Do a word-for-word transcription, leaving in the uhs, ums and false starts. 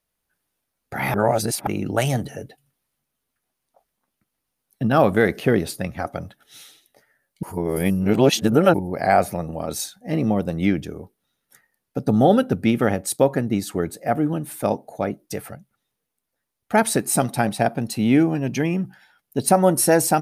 Perhaps this be landed. And now a very curious thing happened. English didn't know who Aslan was any more than you do. But the moment the beaver had spoken these words, everyone felt quite different. Perhaps it sometimes happened to you in a dream that someone says something